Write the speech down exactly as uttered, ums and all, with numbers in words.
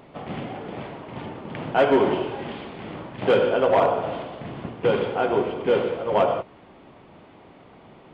À gauche, touch à droite, touch à gauche, touch à droite.